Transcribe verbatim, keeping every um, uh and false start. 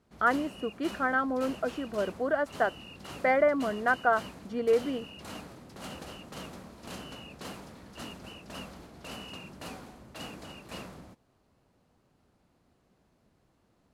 आनी सुकी खाणां म्हणून अशीं भरपूर आसतात. पेडे म्हणनाका, जिलेबी